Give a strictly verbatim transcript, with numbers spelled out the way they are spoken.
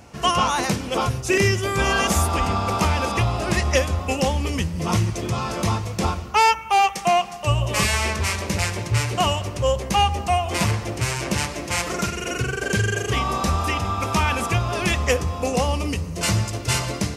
She's really sweet, the finest girl you ever want to meet. Oh, oh, oh, oh. Oh, oh, oh, oh. The finest girl you ever want to meet.